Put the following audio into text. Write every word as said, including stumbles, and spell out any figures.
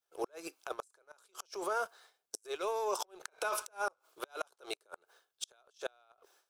אולי המסקנה הכי חשובה, זה לא, איך אומרים, כתבת והלכת מכאן. שה, שה,